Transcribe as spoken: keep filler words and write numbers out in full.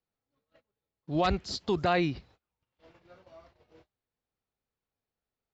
wants to die.